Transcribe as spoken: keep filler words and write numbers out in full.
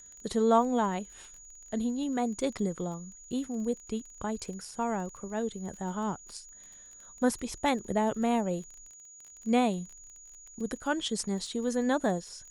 that a long life, and he knew men did live long, even with deep biting sorrow corroding at their hearts, must be spent without Mary, nay, with the consciousness she was another's,